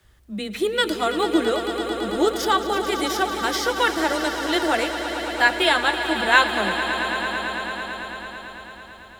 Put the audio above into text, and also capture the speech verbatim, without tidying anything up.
বিভিন্ন ধর্মগুলো ভূত সম্পর্কে যেসব হাস্যকর ধারণা তুলে ধরে তাতে আমার খুব রাগ হয়।